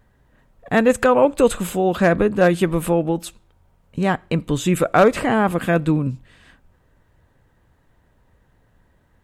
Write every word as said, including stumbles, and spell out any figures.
En dit kan ook tot gevolg hebben dat je bijvoorbeeld ja, impulsieve uitgaven gaat doen.